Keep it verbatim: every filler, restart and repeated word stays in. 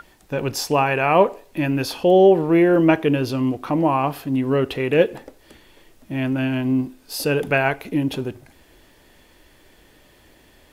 that would slide out, and this whole rear mechanism will come off, and you rotate it and then set it back into the